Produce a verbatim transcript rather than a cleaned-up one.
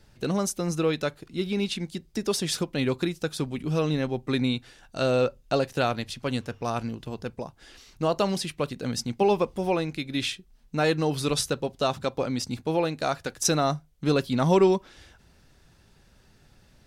Tenhle ten zdroj, tak jediný, čím ti, ty to jsi schopný dokrýt, tak jsou buď uhelný nebo plynný e, elektrárny, případně teplárny u toho tepla. No a tam musíš platit emisní polo- povolenky, když najednou vzroste poptávka po emisních povolenkách, tak cena vyletí nahoru.